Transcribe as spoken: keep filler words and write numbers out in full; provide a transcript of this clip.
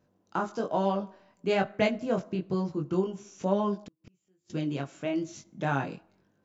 After all, there are plenty of people who don't fall to pieces when their friends die.